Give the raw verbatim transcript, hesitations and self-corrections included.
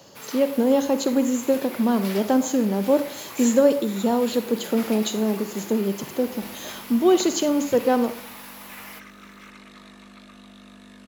Свет, ну я хочу быть звездой, как мама. Я танцую набор звездой, и я уже потихоньку начинаю быть звездой. Я тиктокер больше, чем инстаграм.